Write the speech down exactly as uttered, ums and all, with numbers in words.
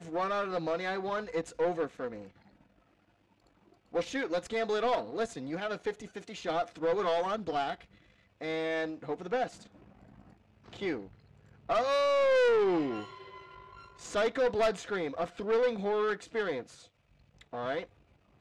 run out of the money I won, it's over for me. Well, shoot, let's gamble it all. Listen, you have a fifty fifty shot. Throw it all on black and hope for the best. Q. Oh! Psycho Blood Scream. A thrilling horror experience. Alright.